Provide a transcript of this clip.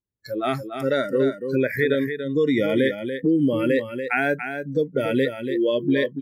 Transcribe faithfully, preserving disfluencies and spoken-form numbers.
kala ah Taraaro kala xiran Goryaale Dhuumaale Caad Gabdhaale Waable